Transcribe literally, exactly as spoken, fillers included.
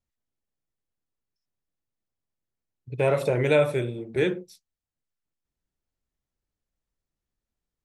بتعرف تعملها في البيت؟